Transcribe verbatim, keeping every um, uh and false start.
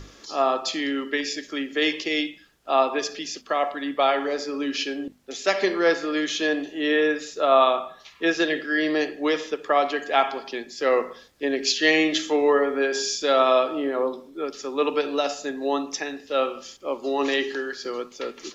uh, to basically vacate uh, this piece of property by resolution. The second resolution is uh, is an agreement with the project applicant. So in exchange for this, uh, you know, it's a little bit less than one tenth of, of one acre. So it's a